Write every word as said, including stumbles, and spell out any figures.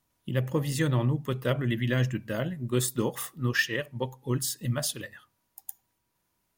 Il approvisionne en eau potable les villages de Dahl, Goesdorf, Nocher, Bockholz et Masseler.